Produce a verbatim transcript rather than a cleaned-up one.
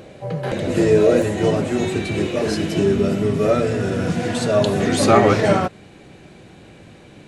Et ouais, les deux radios en fait au départ c'était bah, Nova, euh, Pulsar. Pulsar, ouais.